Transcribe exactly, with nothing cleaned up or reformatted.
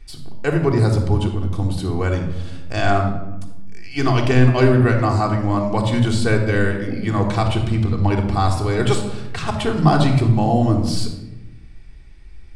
everybody has a budget when it comes to a wedding. Um, you know, again, I regret not having one. What you just said there, you know, capture people that might have passed away, or just capture magical moments